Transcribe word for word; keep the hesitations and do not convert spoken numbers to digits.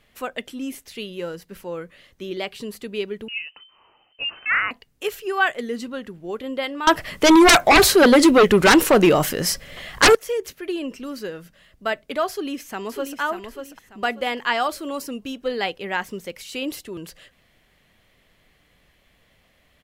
for at least three years before the elections to be able to. If you are eligible to vote in Denmark, then you are also eligible to run for the office. I would say it's pretty inclusive, but it also leaves some of us out. Of us, but then I also know some people like Erasmus exchange students